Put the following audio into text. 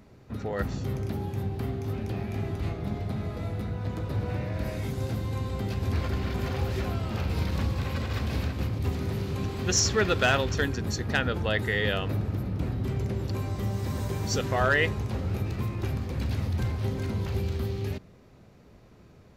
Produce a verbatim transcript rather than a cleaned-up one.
Fourth. This is where the battle turns into kind of like a um, safari.